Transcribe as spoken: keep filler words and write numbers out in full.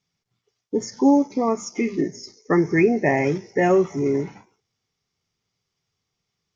The school draws students from Green Bay, Bellevue.